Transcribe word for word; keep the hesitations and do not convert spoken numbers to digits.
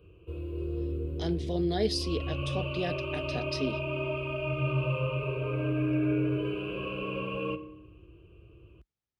Anfonais i atodiad ata ti.